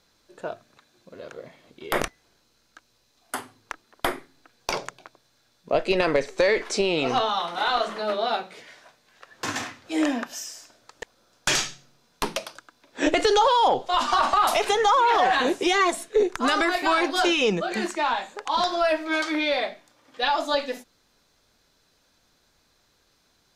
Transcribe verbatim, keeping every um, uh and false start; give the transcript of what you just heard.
cup, whatever, yeah. Lucky number thirteen. Oh, that was no luck. Yes. It's in the hole! Oh, it's in the hole! Yes! yes. Oh number fourteen. God, look, look at this guy. All the way from over here. That was like the